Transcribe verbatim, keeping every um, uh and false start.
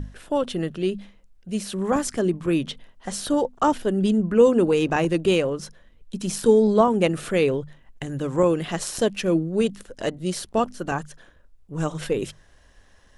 Fortunately, this rascally bridge has so often been blown away by the gales. It is so long and frail, and the Rhône has such a width at these spots that, well, faith,